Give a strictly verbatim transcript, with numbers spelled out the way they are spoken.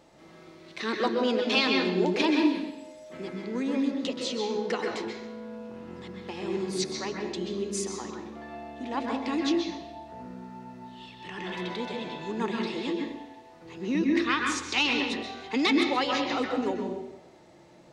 You can't lock me in the pound anymore, can you? And that really gets your goat. All that bowing and scraping to you inside. You love that, don't you? Yeah, but I don't have to do that anymore, not out here. And you can't stand it. And that's why you have to open your